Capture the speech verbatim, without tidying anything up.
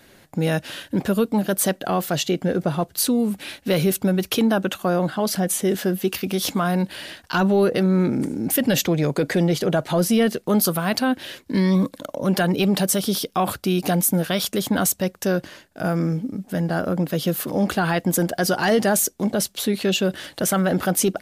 mir ein Perückenrezept auf, was steht mir überhaupt zu, wer hilft mir mit Kinderbetreuung, Haushaltshilfe, wie kriege ich mein Abo im Fitnessstudio gekündigt oder pausiert und so weiter. Und dann eben tatsächlich auch die ganzen rechtlichen Aspekte, wenn da irgendwelche Unklarheiten sind. Also all das und das Psychische, das haben wir im Prinzip